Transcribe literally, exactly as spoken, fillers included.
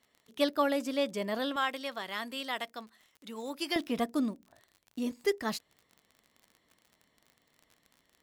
Medical കോളേജിലെ general വാർഡിലെ വരാന്തയിലടക്കം രോഗികൾ കിടക്കുന്നു. എന്ത് കഷ്ട